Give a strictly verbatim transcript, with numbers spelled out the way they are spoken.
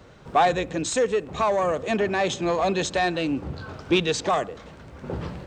by the concerted power of international understanding be discarded.